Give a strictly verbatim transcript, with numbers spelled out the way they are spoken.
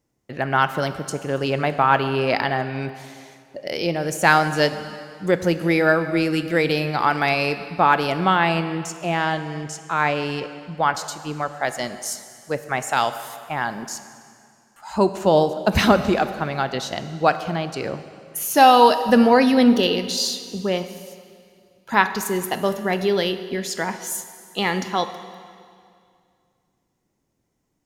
I'm not feeling particularly in my body, and I'm, you know, the sounds that Ripley Greer are really grating on my body and mind, and I want to be more present with myself and hopeful about the upcoming audition. What can I do? So the more you engage with practices that both regulate your stress and help